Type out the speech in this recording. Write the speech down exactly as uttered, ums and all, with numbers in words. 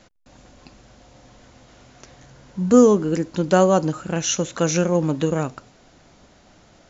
было говорит ну да ладно хорошо скажи рома дурак